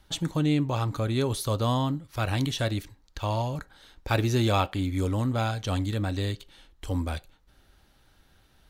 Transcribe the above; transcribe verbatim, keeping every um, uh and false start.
میکنیم با همکاری استادان فرهنگ شریف تار، پرویز یاغی ویولون و جهانگیر ملک تنبک.